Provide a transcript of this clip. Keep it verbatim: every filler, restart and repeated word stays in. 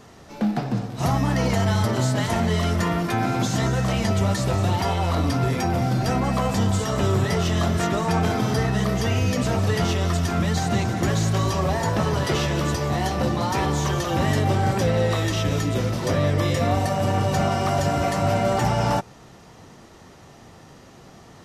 Harmony and understanding, sympathy and trust abounding. No more falsehoods or derisions, golden living dreams of visions, mystic crystal revelations, and the mind's true liberations, Aquarius.